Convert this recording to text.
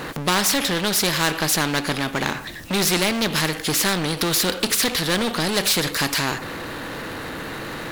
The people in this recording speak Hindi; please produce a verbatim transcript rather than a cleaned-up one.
बासठ रनों से हार का सामना करना पड़ा। न्यूजीलैंड ने भारत के सामने दो सौ इकसठ रनों का लक्ष्य रखा था।